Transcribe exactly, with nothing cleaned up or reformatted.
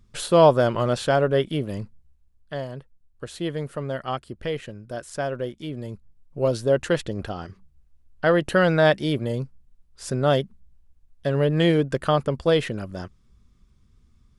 saw them on a Saturday evening, and, perceiving from their occupation that Saturday evening was their trysting time, I returned that evening, se'night, and renewed the contemplation of them.